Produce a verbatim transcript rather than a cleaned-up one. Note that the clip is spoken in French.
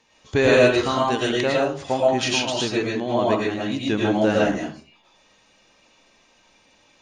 P A les trains d'Erika, Franck échange ses vêtements avec un guide de montagne.